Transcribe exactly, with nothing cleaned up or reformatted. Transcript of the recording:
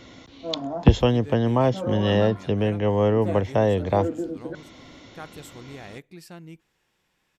Ты что, не понимаешь меня? Я тебе говорю, большая игра. Κάποια σχολεία έκλεισαν ή